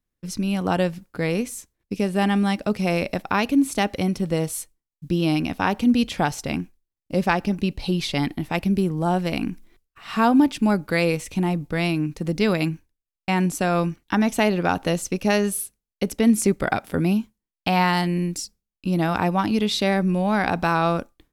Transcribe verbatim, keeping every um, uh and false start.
gives me a lot of grace, because then I'm like, okay, if I can step into this being, if I can be trusting, if I can be patient, if I can be loving, how much more grace can I bring to the doing? And so I'm excited about this because it's been super up for me. And, you know, I want you to share more about